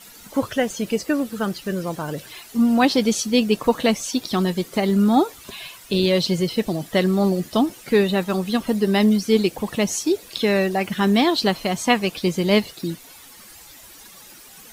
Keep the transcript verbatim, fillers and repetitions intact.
Cours classiques, est-ce que vous pouvez un petit peu nous en parler? Moi, j'ai décidé que des cours classiques, il y en avait tellement, et je les ai fait pendant tellement longtemps que j'avais envie en fait de m'amuser. Les cours classiques, la grammaire, je la fais assez avec les élèves qui